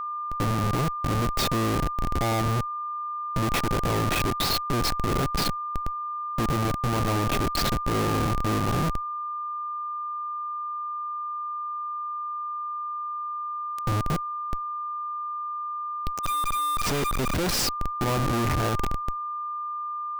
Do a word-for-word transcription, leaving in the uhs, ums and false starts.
So the first one we have